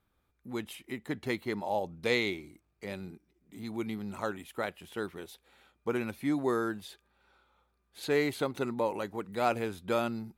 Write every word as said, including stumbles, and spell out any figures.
which it could take him all day and he wouldn't even hardly scratch the surface. But in a few words, say something about like what God has done